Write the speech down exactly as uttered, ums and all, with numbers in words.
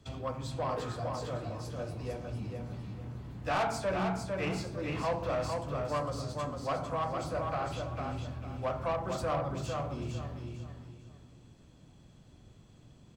one who sponsors that study as the M E. That study, that study basically helped us helped to inform us as to what proper setback should be, what proper settlement should be,